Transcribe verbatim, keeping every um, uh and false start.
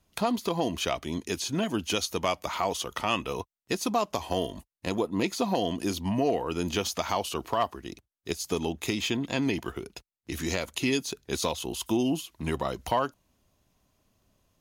Comes to home shopping, it's never just about the house or condo. It's about the home. And what makes a home is more than just the house or property. It's the location and neighborhood. If you have kids, it's also schools, nearby parks,